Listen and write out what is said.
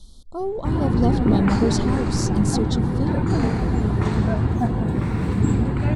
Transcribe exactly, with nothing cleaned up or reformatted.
Oh, I have left my mother's house in search of food.